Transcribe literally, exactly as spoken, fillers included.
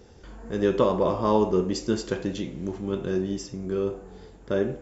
and they will talk about how the business strategic movement every single time